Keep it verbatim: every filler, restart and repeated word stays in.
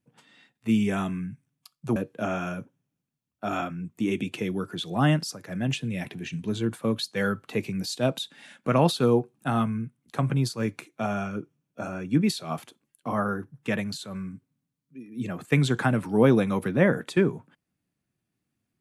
the um, the uh, um, the A B K Workers Alliance, like I mentioned, the Activision Blizzard folks, they're taking the steps, but also um, companies like uh, uh, Ubisoft are getting some, you know, things are kind of roiling over there too.